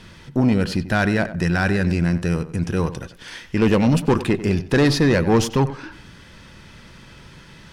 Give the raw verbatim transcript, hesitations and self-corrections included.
universitaria del área andina, entre, entre otras. Y lo llamamos porque el trece de agosto